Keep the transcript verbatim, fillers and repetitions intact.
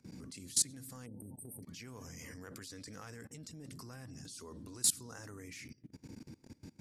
motif signifying beatific joy and representing either intimate gladness or blissful adoration.